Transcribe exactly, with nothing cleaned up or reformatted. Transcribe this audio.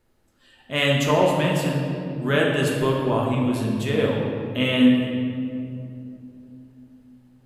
And Charles Manson read this book while he was in jail, and